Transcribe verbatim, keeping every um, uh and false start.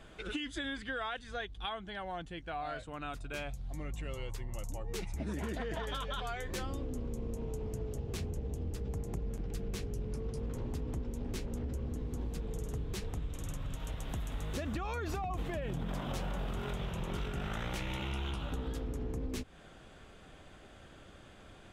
Keeps in his garage. He's like, I don't think I want to take the R S one out today. I'm gonna trailer that thing in my apartment. Fire down. The door's open!